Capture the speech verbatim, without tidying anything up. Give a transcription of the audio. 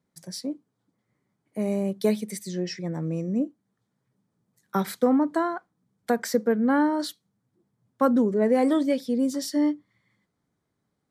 ε, και έρχεται στη ζωή σου για να μείνει, αυτόματα τα ξεπερνάς παντού. Δηλαδή αλλιώς διαχειρίζεσαι